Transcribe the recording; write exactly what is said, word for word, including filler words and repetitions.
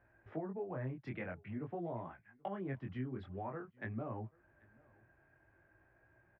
Affordable way to get a beautiful lawn. All you have to do is water and mow